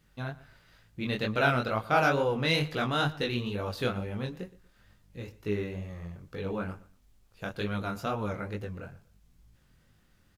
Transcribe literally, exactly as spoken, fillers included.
Vine temprano a trabajar, hago mezcla, mastering y grabación, obviamente. Este, pero bueno, ya estoy medio cansado porque arranqué temprano.